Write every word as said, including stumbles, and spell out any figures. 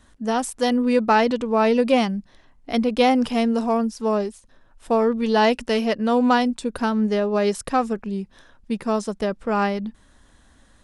Thus then we abided a while again, and again came the horn's voice, for belike they had no mind to come their ways covertly, because of their pride.